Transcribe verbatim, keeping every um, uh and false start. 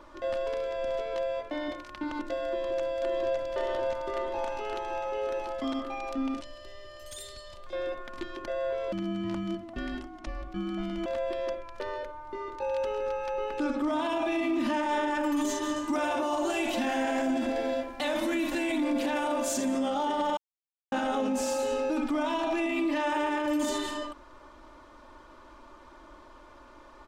The grabbing hands grab all they can. Everything counts in love. The grabbing hands.